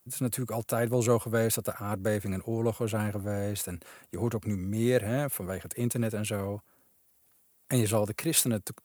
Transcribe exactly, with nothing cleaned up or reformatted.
Het is natuurlijk altijd wel zo geweest dat er aardbevingen en oorlogen zijn geweest. En je hoort ook nu meer hè, vanwege het internet en zo. En je zal de christenen